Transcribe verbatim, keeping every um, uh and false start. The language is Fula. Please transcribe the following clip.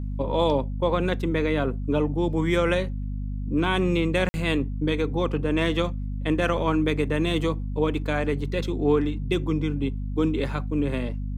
o o koko natti mbegeyal ngal guubu violet nanni nder hen mbege goto danejo e nder on mbege danejo o waɗi kareji tati ooli deggodirɗi gonɗi e hakkunde he